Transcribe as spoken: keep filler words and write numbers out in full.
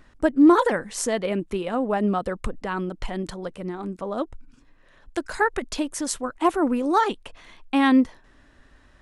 "But, Mother," said Anthea when Mother put down the pen to lick an envelope, "the carpet takes us wherever we like, and—"